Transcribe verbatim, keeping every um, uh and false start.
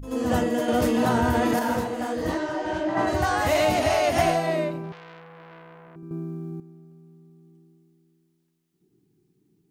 La la la la la la la. Hey hey hey.